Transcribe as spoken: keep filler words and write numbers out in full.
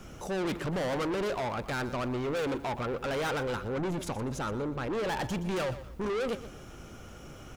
โควิดเขาบอกว่ามันไม่ได้ออกอาการตอนนี้เว้ยมันออกระยะหลังๆวันที่สิบสอง สิบสามต้นไปนี่อะไรอาทิตย์เดียวรู้ไหม